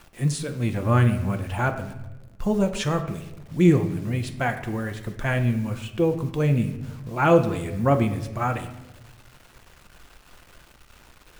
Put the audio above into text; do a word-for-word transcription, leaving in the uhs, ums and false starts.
Instantly divining what had happened, pulled up sharply, wheeled and raced back to where his companion was still complaining loudly and rubbing his body.